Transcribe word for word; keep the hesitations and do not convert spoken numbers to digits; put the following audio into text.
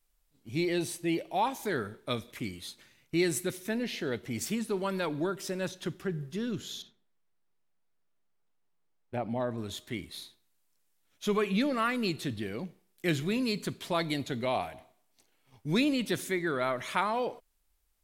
He is the author of peace. He is the finisher of peace. He's the one that works in us to produce that marvelous peace. So what you and I need to do is we need to plug into God. We need to figure out how